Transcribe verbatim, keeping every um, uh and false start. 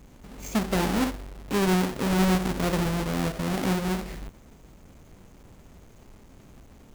cita en una cita de manera acá en